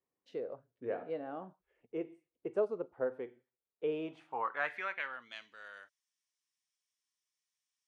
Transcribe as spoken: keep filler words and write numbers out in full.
shoe. Yeah. You know? It's it's also the perfect age for, I feel like I remember